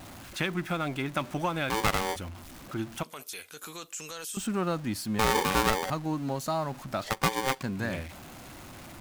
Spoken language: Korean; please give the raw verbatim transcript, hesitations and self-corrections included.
제일 불편한 게 일단 보관해야 된다는 점. 그게 첫 번째. 그거 중간에 수수료라도 있으면 하고 뭐 쌓아놓고 다 할 텐데. 네.